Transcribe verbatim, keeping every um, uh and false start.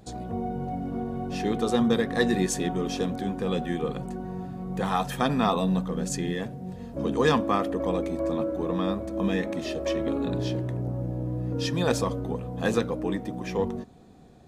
Sőt, az emberek egy részéből sem tűnt el a gyűlölet. Tehát fennáll annak a veszélye, hogy olyan pártok alakítanak kormányt, amelyek kisebbségellenesek. És mi lesz akkor, ha ezek a politikusok